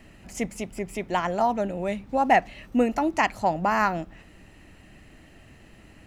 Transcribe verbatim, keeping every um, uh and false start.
สิบ สิบ สิบ สิบล้านรอบแล้วนะเว้ยว่าแบบมึงต้องจัดของบ้าง